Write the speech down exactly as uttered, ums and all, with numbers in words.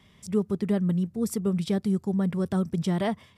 Dua petuduhan menipu sebelum dijatuhi hukuman dua tahun penjara